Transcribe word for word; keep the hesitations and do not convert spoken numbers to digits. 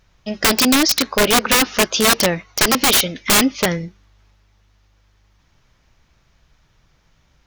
and continues to choreograph for theatre, television and film.